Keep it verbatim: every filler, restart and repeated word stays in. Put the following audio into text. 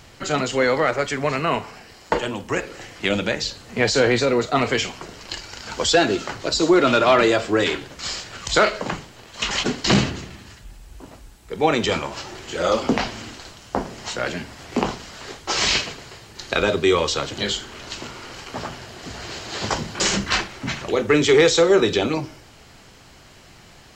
It's on his way over. I thought you'd want to know. General Britt, here on the base? Yes, sir. He said it was unofficial. Oh, Sandy, what's the word on that R A F raid? Sir? Good morning, General. Joe. Sergeant. Now, that'll be all, Sergeant. Yes, sir. What brings you here so early, General?